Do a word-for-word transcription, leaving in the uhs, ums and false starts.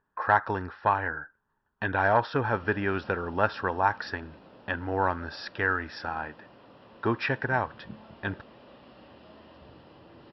crackling fire, and I also have videos that are less relaxing and more on the scary side. Go check it out, and